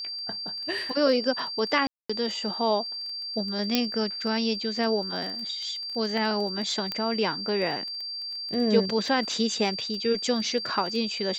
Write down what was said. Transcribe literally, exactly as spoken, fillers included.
我有一个，我大学的时候，我们那个专业就在我们我在我们省招两个人，就嗯不算提前批，就是正式考进去的